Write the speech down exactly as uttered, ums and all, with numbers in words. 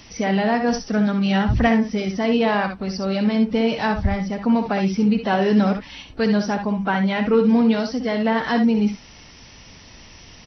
a la gastronomía francesa y a, pues obviamente a Francia como país invitado de honor, pues nos acompaña Ruth Muñoz, ella es la administradora